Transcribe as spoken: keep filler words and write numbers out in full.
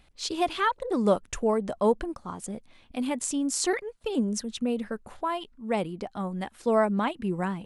She had happened to look toward the open closet and had seen certain things which made her quite ready to own that Flora might be right.